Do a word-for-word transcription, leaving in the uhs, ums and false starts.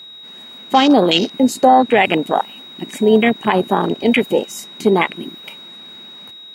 Finally, install Dragonfly, a cleaner Python interface to NatLink.